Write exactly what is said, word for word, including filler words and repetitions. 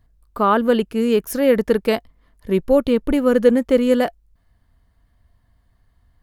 கால் வலிக்கு எக்ஸ்ரே எடுத்திருக்கேன். ரிப்போர்ட் எப்படி வருதுன்னு தெரியல.